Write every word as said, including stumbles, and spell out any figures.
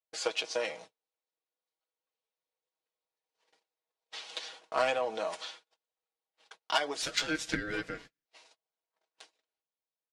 such a thing. I don't know. I was surprised to, Raven.